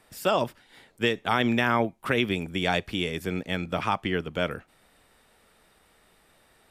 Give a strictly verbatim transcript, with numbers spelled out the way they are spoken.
myself that I'm now craving the I P As, and, and the hoppier the better.